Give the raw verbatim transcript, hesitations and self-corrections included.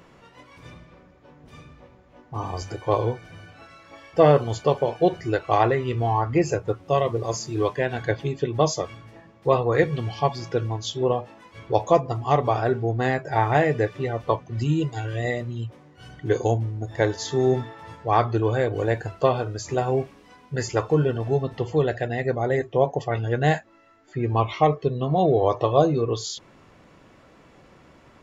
مع أصدقائه. طاهر مصطفى أطلق عليه معجزة الطرب الأصيل، وكان كفيف البصر وهو ابن محافظة المنصورة، وقدم أربع ألبومات أعاد فيها تقديم أغاني لأم كلثوم وعبد الوهاب. ولكن طاهر مثله مثل كل نجوم الطفولة كان يجب عليه التوقف عن الغناء في مرحلة النمو وتغير الصوت